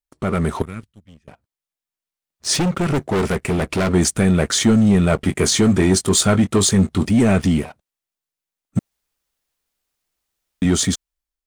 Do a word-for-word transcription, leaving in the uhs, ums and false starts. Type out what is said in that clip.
para mejorar tu vida. Siempre recuerda que la clave está en la acción y en la aplicación de estos hábitos en tu día a día. Dios y